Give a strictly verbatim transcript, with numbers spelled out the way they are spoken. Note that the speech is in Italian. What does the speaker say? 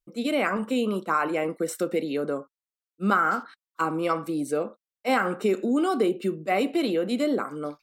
dire anche in Italia in questo periodo, ma, a mio avviso, è anche uno dei più bei periodi dell'anno.